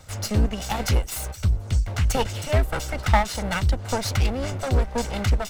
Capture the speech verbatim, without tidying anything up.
to the edges. Take careful precaution not to push any of the liquid into the